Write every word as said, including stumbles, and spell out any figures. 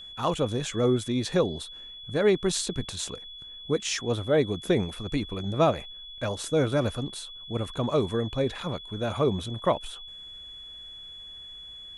Out of this rose these hills, very precipitously, which was a very good thing for the people in the valley, else those elephants would have come over and played havoc with their homes and crops.